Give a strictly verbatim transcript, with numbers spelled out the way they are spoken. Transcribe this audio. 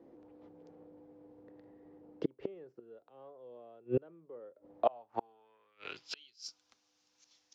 depends on a number of things.